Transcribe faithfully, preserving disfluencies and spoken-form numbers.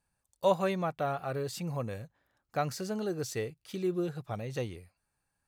अह'ई माता आरो सिंहनो गांसोजों लोगोसे खिलिबो होफानाय जायो।